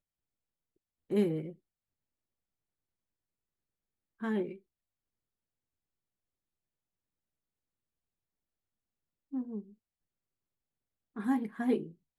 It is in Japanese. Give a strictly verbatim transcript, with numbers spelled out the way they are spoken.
ええ、はい。うん。はい、はい。